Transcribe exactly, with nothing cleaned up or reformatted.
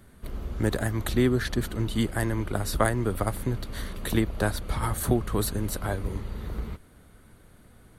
Mit einem Klebestift und je einem Glas Wein bewaffnet, klebt das Paar Fotos ins Album.